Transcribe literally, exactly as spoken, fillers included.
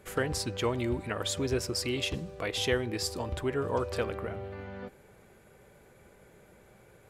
friends to join you in our Swiss Association by sharing this on Twitter or Telegram.